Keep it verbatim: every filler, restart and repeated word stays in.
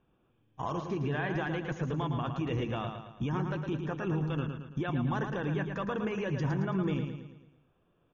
और उसके गिराए जाने का सदमा बाकी रहेगा, यहां तक कि कत्ल होकर या मरकर या कब्र में या जहन्नम में